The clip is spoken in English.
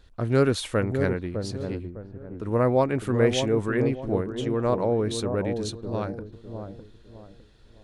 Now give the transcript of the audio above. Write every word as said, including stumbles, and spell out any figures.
I've noticed, friend Kennedy, said he, that when I want information over any point, you are not always so ready to supply it.